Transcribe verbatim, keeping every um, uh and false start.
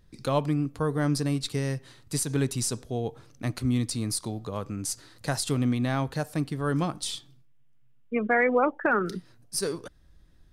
gardening programs in aged care, disability support, and community and school gardens. Kath joining me now. Kath, thank you very much. You're very welcome. So